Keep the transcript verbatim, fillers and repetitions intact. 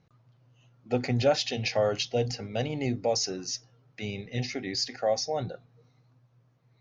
The congestion charge led to many new buses being introduced across London.